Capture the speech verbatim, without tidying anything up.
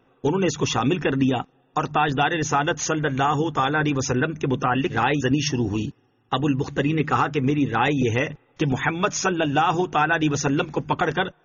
उन्होंने इसको शामिल कर दिया और ताजदार रिसालत सल्लल्लाहु ताला अलैहि वसल्लम के मुताल्लिक राय जनी शुरू हुई। अबुल बुख्तरी ने कहा कि मेरी राय यह है कि मोहम्मद सल्लल्लाहु ताला अलैहि वसल्लम को पकड़कर